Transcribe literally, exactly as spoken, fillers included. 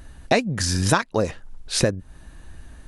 "Exactly," said